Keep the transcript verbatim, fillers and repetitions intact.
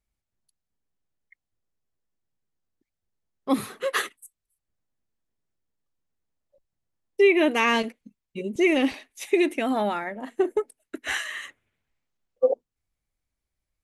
这个答案，这个这个挺好玩儿的。